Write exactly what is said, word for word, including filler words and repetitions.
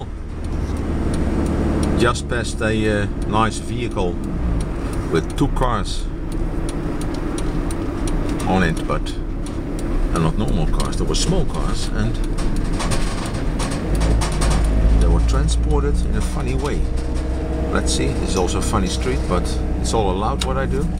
Just passed a uh, nice vehicle with two cars on it, but uh, not normal cars. There were small cars, and they were transported in a funny way. Let's see, this is also a funny street, but it's all allowed what I do.